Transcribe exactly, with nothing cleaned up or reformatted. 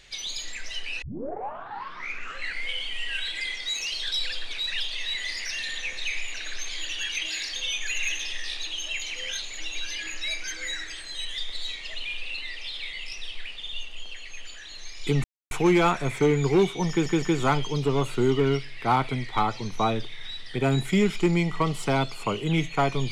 Im Frühjahr erfüllen Ruf und Gesang unserer Vögel Garten, Park und Wald mit einem vielstimmigen Konzert voll Innigkeit und